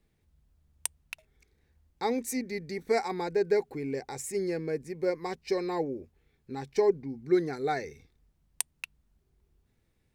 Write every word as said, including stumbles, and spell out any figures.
Aŋutiɖiɖi ƒe amadede koe le asinye medi be matsɔ na wò nàtsɔ ɖu blonyalae.